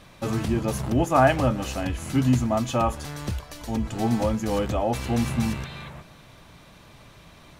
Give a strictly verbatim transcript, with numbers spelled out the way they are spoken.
Also hier das große Heimrennen wahrscheinlich für diese Mannschaft. Und drum wollen sie heute auftrumpfen.